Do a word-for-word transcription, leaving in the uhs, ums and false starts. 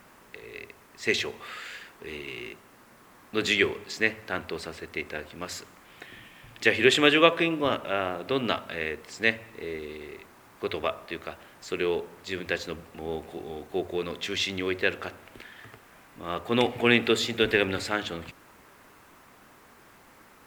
えー、聖書、えー、の授業をですね担当させていただきます。じゃあ広島女学院はどんな、えー、ですね、えー、言葉というかそれを自分たちの高校の中心に置いてあるか、まあ、このコリント信徒の手紙のさん章の